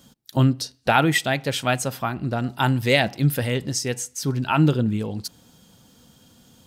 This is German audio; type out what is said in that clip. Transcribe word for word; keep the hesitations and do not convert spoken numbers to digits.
Und dadurch steigt der Schweizer Franken dann an Wert im Verhältnis jetzt zu den anderen Währungen.